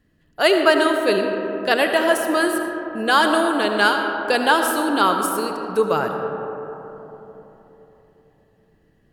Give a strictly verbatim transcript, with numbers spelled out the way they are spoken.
أمۍ بنٲو فلم کناٹاہَس منٛز نانو نننا کناسو ناوٕ سۭتۍ دُوبارٕ۔